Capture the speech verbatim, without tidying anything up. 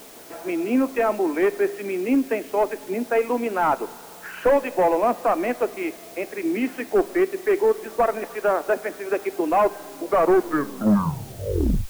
Esse menino tem amuleto, esse menino tem sorte, esse menino está iluminado. Show de bola, lançamento aqui entre Mício e Copete, pegou desguarnecido a defensiva da equipe do Náutico, o garoto.